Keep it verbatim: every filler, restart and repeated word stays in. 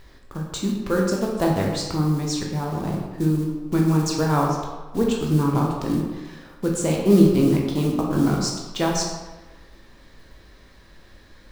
For two birds of a feather, stormed Mister Galloway, who, when once roused, which was not often, would say anything that came uppermost, just